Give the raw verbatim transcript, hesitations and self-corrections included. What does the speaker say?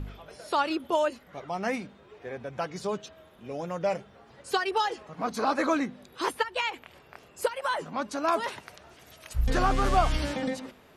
Sorry बोल। वर्मा नहीं, तेरे दद्दा की सोच। Loan order. सॉरी बोल। वर्मा चला दे गोली। हंसता क्या है? सॉरी बोल। वर्मा चला चला वर्मा।